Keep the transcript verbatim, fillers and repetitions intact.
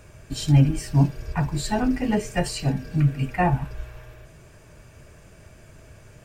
El kirchnerismo acusaron que la citación implicaba